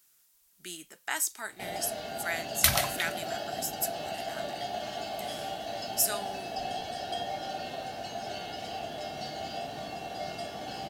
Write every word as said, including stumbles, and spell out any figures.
be the best partners, friends, and family members to one another. So